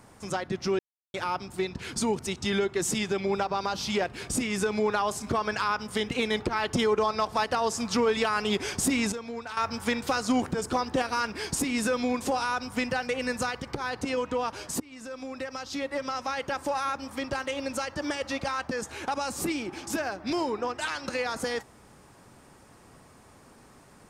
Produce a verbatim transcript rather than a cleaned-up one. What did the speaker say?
Seite Julie. Abendwind sucht sich die Lücke, See the Moon aber marschiert. See the Moon, außen kommen Abendwind, innen Karl Theodor, noch weit außen Giuliani. See the Moon, Abendwind versucht es, kommt heran. See the Moon vor Abendwind an der Innenseite Karl Theodor. See the Moon, der marschiert immer weiter vor Abendwind an der Innenseite Magic Artist. Aber See the Moon und Andreas Elf.